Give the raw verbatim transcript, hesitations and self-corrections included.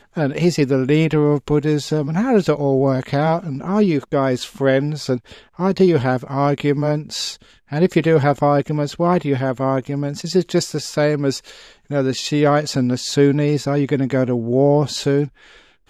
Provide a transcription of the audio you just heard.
And is he the leader of Buddhism? And how does it all work out? And are you guys friends? And how do you have arguments? And if you do have arguments, why do you have arguments? Is it just the same as, you know, the Shiites and the Sunnis? Are you going to go to war soon?